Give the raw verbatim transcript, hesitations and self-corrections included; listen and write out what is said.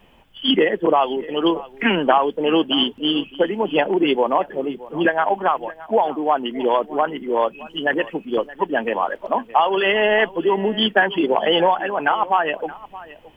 ရှိတယ်ဆိုတာကိုကျွန်တော်တို့ဒါကိုကျွန်တော်တို့ဒီဒီဖွဲ့စည်းမှုပြန်ဥပဒေပေါ့နော်ကျွန်တော်တို့ဒီလန်ကဥက္ကဋ္ဌပေါ့ကိုအောင်တို့ကနေပြီးတော့သူကနေပြီးတော့ပညာချက်ထုတ်ပြီးတော့ထုတ်ပြန်ခဲ့ပါတယ်ပေါ့နော်အားကိုလည်းဗိုလ်ချုပ်မှုကြီးတန်းချေပေါ့အရင်တော့အဲ့တော့နားအဖရဲ့